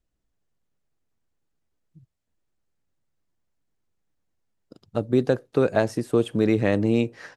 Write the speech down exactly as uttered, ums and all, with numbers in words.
अभी तक तो ऐसी सोच मेरी है नहीं।